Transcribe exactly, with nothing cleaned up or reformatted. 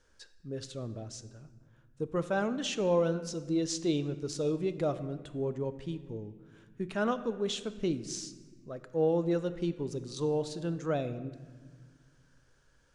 Mister Ambassador, the profound assurance of the esteem of the Soviet government toward your people, who cannot but wish for peace, like all the other peoples exhausted and drained,